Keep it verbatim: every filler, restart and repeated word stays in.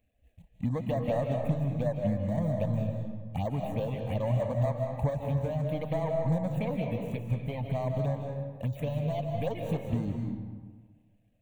You look at the other teams that you named, I mean, I would say I don't have enough questions answered about Minnesota to feel confident in saying that they should be